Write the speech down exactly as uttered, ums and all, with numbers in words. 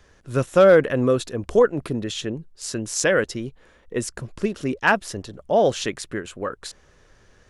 The third and most important condition, sincerity, is completely absent in all Shakespeare's works.